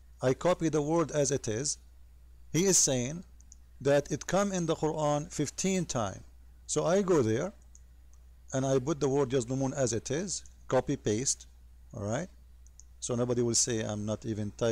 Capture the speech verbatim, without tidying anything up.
I copy the word as it is. He is saying that it come in the Quran fifteen times. So I go there and I put the word yazlumun as it is, copy paste. Alright, so nobody will say I'm not even typing.